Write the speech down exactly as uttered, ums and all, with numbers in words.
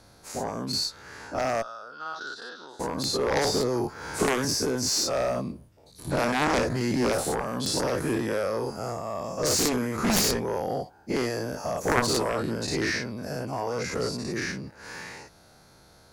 forms, uh, not just digital forms, but also, for instance, um, dynamic media forms like video uh, assume an increasing role in uh, forms of argumentation and knowledge presentation.